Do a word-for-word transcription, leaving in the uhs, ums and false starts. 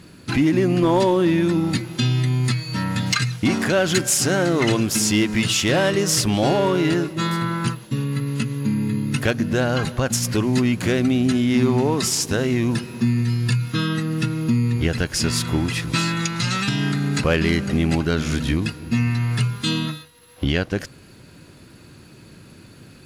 пеленою, и, кажется, он все печали смоет, когда под струйками его стою. Я так соскучился по летнему дождю, я так